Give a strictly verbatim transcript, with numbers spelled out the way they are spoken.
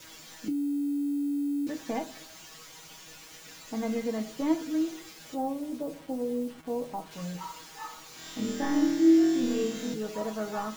tip, and then you're going to gently, slowly but fully pull upwards. And sometimes you may do a bit of a rock